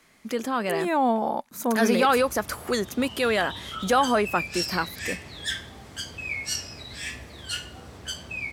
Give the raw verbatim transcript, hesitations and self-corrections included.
deltagare. Ja, så alltså jag har ju också haft skitmycket att göra. Jag har ju faktiskt haft